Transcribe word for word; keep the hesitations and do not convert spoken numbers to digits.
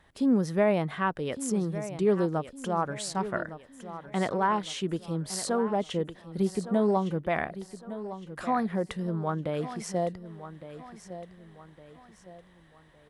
King was very unhappy at seeing his dearly loved daughter suffer, and at last she became so wretched that he could no longer bear it. Calling her to him one day, he said,